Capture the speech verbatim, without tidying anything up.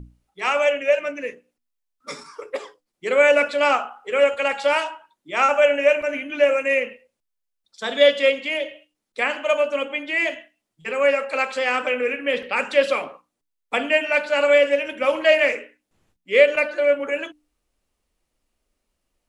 యాభై రెండు వేల మందిని ఇరవై లక్షల ఇరవై ఒక్క లక్ష యాభై రెండు వేల మంది ఇండ్లు లేవని సర్వే చేయించి కేంద్ర ప్రభుత్వం ఒప్పించి ఇరవై ఒక్క లక్ష యాభై రెండు వేలు మేము స్టార్ట్ చేసాం. పన్నెండు లక్షల అరవై ఐదు వేలు గ్రౌండ్ అయినాయి. ఏడు లక్షల ఇరవై మూడు వేలు